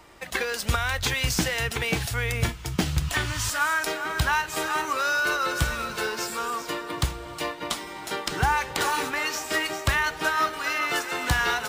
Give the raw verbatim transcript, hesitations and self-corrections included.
Cause my tree set me free. And the sun lights the rose through the smoke, like a mystic path of wisdom that